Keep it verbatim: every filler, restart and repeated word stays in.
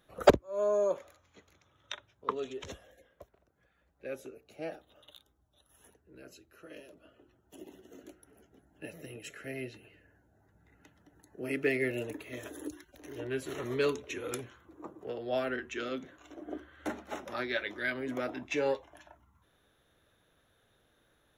Oh, well, look at, that's a cap, and that's a crab. That thing's crazy. Way bigger than a cat. And this is a milk jug, well, a water jug. I got it, Grandma's about to jump.